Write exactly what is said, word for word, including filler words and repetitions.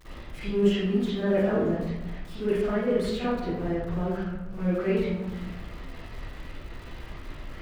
If he were to reach another outlet, he would find it obstructed by a plug or a grating.